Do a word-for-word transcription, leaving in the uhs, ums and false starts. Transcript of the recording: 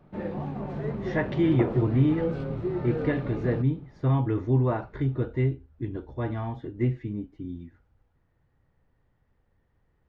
Shaquille O'Neal et quelques amis semblent vouloir tricoter une croyance définitive.